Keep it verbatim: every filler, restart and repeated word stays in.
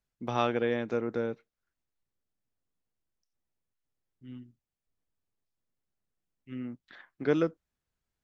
भाग रहे हैं इधर उधर। हम्म। हम्म। गलत।